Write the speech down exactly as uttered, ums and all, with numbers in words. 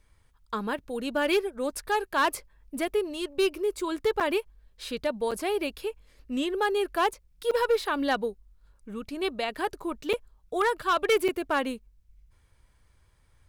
আমার পরিবারের রোজকার কাজ যাতে নির্বিঘ্নে চলতে পারে সেটা বজায় রেখে নির্মাণের কাজ কীভাবে সামলাবো? রুটিনে ব্যাঘাত ঘটলে ওরা ঘাবড়ে যেতে পারে।